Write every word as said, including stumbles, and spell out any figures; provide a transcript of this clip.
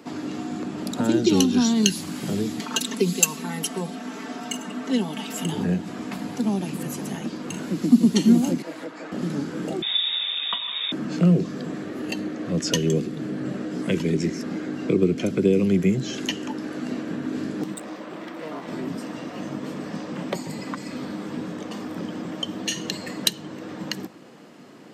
I think they're on Heinz. I think they're on Heinz, but they're all right for now. Yeah. They're all right for today. So, I'll tell you what, I've made a little bit of pepper there on my beans.